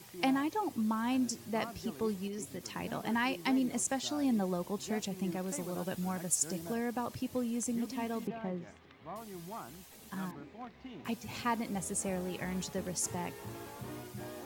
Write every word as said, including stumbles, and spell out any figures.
And I don't mind that people use the title. And I, I mean, especially in the local church, I think I was a little bit more of a stickler about people using the title because uh, I hadn't necessarily earned the respect